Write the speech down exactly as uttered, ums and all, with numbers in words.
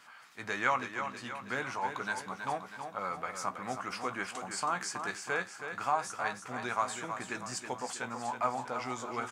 Et d'ailleurs, les politiques belges reconnaissent maintenant euh, bah, simplement que le choix du F trente-cinq s'était fait grâce à une pondération qui était disproportionnellement avantageuse au F